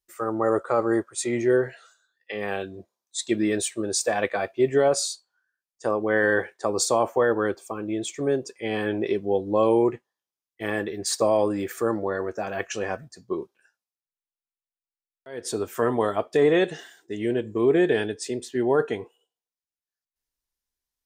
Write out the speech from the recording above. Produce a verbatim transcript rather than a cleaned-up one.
firmware recovery procedure and just give the instrument a static I P address, tell it where, tell the software where to find the instrument, and it will load and install the firmware without actually having to boot. All right, so the firmware updated, the unit booted, and it seems to be working.